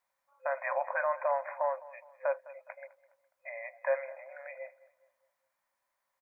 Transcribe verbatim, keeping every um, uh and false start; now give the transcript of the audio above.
Un des représentants en France du Tsapiky est Damily Muyetti.